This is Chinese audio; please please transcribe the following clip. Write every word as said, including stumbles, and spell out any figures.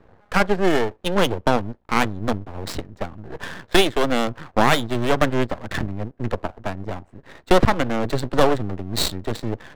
他就是因为有帮我们阿姨弄保险这样子，所以说呢，我阿姨就是要不然就是找他看那个那个保单这样子。结果他们呢，就是不知道为什么临时就是